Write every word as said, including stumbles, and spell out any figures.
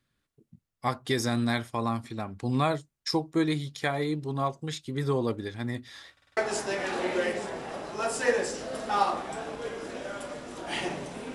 Akgezenler falan filan. Bunlar çok böyle hikayeyi bunaltmış gibi de olabilir. Hani this thing is great. Let's say this. Um,